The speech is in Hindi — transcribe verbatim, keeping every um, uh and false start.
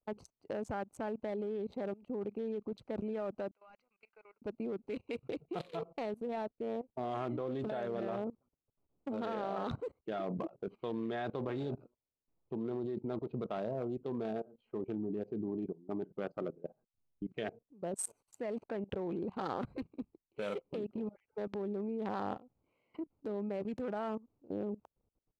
आज अ, सात साल पहले शर्म छोड़ के ये कुछ कर लिया होता तो आज हम भी करोड़पति होते। ऐसे आते हैं। हाँ हाँ, डोली चाय वाला। पर अरे यार हाँ। क्या बात है। तो मैं तो भाई, तुमने मुझे इतना कुछ बताया है, अभी तो मैं सोशल मीडिया से दूर ही रहूंगा, मेरे को ऐसा लग रहा है। ठीक है। बस सेल्फ कंट्रोल, हाँ। सेल्फ एक ही कंट्रोल। वर्ड में बोलूंगी, हाँ। तो मैं भी थोड़ा